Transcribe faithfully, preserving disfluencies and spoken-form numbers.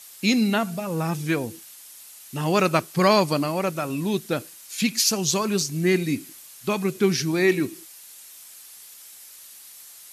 inabalável. Na hora da prova, na hora da luta, fixa os olhos nele, dobra o teu joelho,